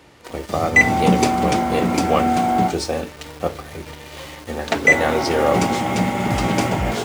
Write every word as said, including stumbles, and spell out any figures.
point five, and again it'll be, point, it'll be one percent upgrade, and that right down to zero.